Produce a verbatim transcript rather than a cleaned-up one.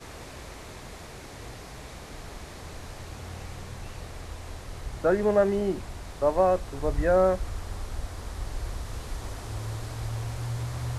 Salut mon ami, ça va, tout va bien?